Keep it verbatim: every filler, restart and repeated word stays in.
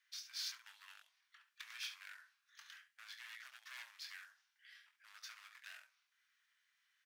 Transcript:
It's this simple little emission there. There's going to be a couple problems here, and let's have a look at that.